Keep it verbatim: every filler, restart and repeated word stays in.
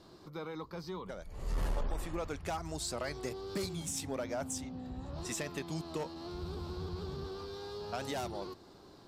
Perdere l'occasione. Vabbè, ho configurato il Camus, rende benissimo ragazzi, si sente tutto. Andiamo.